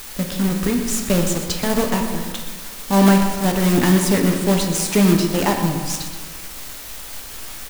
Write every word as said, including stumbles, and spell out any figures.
There came a brief space of terrible effort. All my fluttering, uncertain forces strained to the utmost.